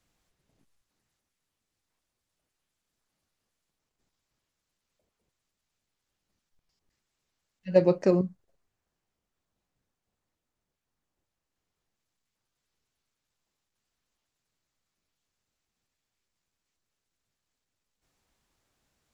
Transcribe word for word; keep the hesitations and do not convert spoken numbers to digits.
Hadi bakalım.